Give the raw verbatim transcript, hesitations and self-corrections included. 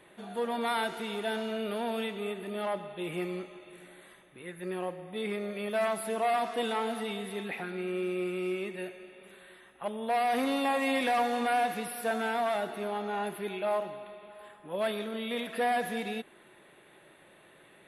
الظلمات إلى النور بإذن ربهم بإذن ربهم إلى صراط العزيز الحميد الله الذي له ما في السماوات وما في الأرض وويل للكافرين